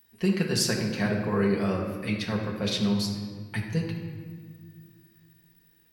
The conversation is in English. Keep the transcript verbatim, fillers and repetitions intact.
Think of the second category of H R professionals. I think